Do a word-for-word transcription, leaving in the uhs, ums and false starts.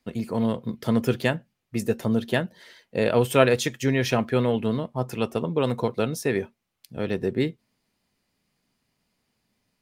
ilk onu tanıtırken, biz de tanırken e, Avustralya Açık Junior şampiyon olduğunu hatırlatalım. Buranın kortlarını seviyor. Öyle de bir